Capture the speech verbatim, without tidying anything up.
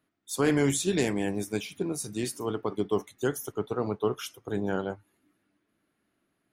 Своими усилиями они значительно содействовали подготовке текста, который мы только что приняли.